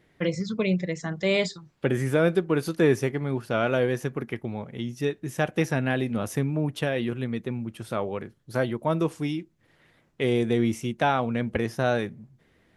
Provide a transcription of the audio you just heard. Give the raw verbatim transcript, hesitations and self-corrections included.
Parece súper interesante eso. Precisamente por eso te decía que me gustaba la B B C, porque como ella es artesanal y no hace mucha, ellos le meten muchos sabores. O sea, yo cuando fui eh, de visita a una empresa